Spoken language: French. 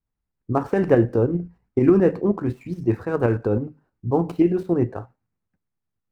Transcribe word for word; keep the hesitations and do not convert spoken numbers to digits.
Marcel Dalton est l'honnête oncle suisse des frères Dalton, banquier de son état.